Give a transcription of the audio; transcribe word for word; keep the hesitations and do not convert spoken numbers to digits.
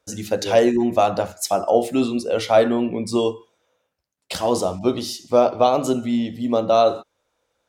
Also, die Verteidigung war da zwar in Auflösungserscheinungen und so. Grausam, wirklich Wa Wahnsinn, wie wie man da